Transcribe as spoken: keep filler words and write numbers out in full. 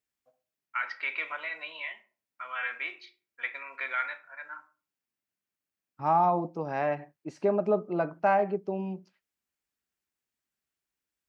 आज केके भले नहीं है हमारे बीच, लेकिन उनके गाने तो है ना। हाँ वो तो है। इसके मतलब लगता है कि तुम